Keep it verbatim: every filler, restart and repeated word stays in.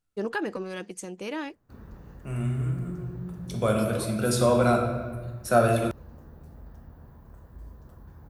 Yo nunca me he comido una pizza entera, ¿eh? Mm, bueno, ¿Y pero tú? siempre sobra, ¿sabes?